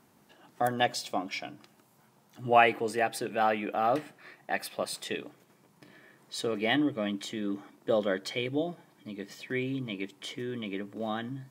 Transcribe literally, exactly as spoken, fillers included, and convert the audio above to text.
our next function. Y equals the absolute value of x plus two. So again, we're going to build our table. Negative three, negative two, negative one,